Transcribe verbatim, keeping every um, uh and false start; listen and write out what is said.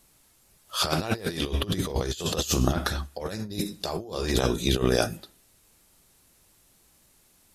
Janariari loturiko gaixotasunak oraindik tabua dira kirolean.